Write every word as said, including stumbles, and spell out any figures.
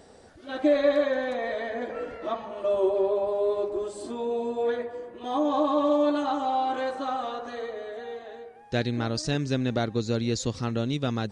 लगे हम लोग सूए मौला रज़ा दे. در این مراسم ضمن برگزاری سخنرانی و